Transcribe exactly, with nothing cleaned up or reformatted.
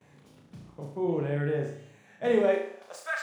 Oh, there it is. Anyway,